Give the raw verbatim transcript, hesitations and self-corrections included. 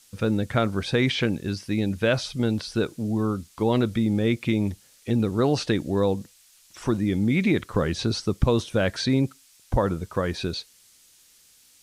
in the conversation is the investments that we're going to be making in the real estate world for the immediate crisis, the post-vaccine part of the crisis.